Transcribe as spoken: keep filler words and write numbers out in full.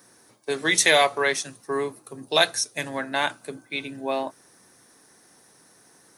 The retail operations proved complex and were not competing well.